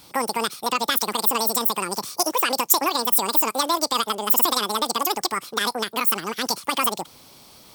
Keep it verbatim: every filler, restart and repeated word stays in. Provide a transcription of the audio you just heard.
conti con le proprie tasche, con quelle che sono le esigenze economiche, e in questo ambito c'è un'organizzazione che sono gli alberghi per la, l'associazione italiana degli alberghi per la gioventù che può dare una grossa mano, ma anche qualcosa di più.